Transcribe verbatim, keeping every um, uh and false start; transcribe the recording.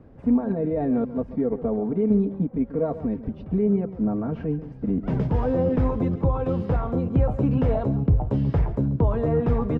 максимально реальную атмосферу того времени и прекрасное впечатление на нашей встрече. Оля любит Колю с давних детских лет. Оля любит